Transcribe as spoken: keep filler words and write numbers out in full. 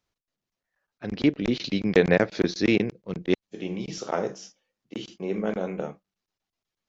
Angeblich liegen der Nerv fürs Sehen und der für den Niesreiz dicht nebeneinander.